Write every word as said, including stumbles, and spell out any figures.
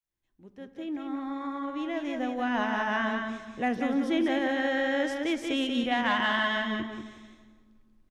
Butatzeno birade dauan, las donzelas te seguirán.